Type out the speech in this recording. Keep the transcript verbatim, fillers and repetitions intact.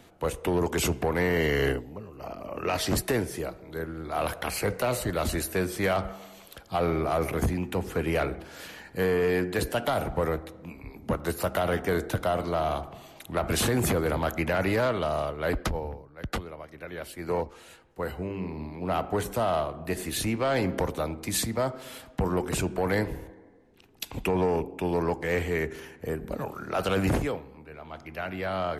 pues todo lo que supone bueno, la, la asistencia de, a las casetas y la asistencia al, al recinto ferial. Eh, destacar, bueno, pues destacar, hay que destacar la, la presencia de la maquinaria. La, la Expo, la Expo de la Maquinaria ha sido pues un, una apuesta decisiva e importantísima por lo que supone todo todo lo que es eh, eh, bueno la tradición de la maquinaria